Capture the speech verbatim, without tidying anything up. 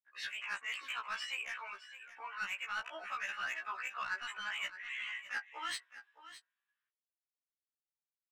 Svigerkæresten Nielsen kan godt se, at hun, hun har rigtig meget brug for Mette Frederiksen, og hun kan ikke gå andre steder hen. Men ud, ud